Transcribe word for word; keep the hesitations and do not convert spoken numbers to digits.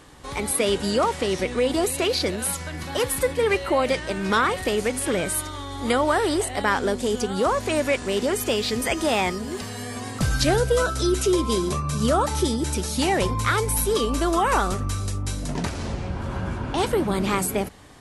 and save your favorite radio stations instantly recorded in My Favorites list. No worries about locating your favorite radio stations again. Jovial E T V, your key to hearing and seeing the world. Everyone has their